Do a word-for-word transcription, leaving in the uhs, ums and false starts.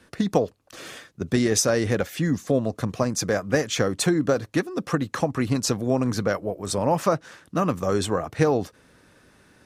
People. The B S A had a few formal complaints about that show too, but given the pretty comprehensive warnings about what was on offer, none of those were upheld.